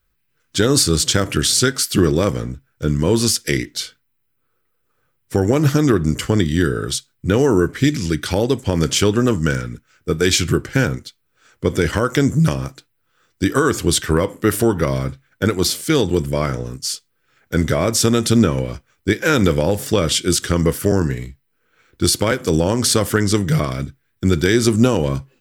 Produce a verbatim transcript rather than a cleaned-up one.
Genesis chapter six through eleven, and Moses eight. For one hundred and twenty years, Noah repeatedly called upon the children of men that they should repent, but they hearkened not. The earth was corrupt before God, and it was filled with violence. And God said unto Noah, The end of all flesh is come before me. Despite the long sufferings of God, in the days of Noah,